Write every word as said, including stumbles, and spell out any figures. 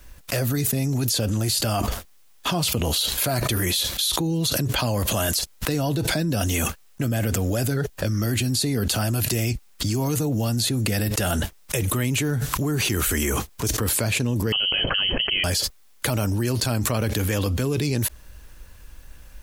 everything would suddenly stop. Hospitals, factories, schools, and power plants, they all depend on you. No matter the weather, emergency, or time of day, you're the ones who get it done. At Grainger, we're here for you with professional grade. Count on real-time product availability and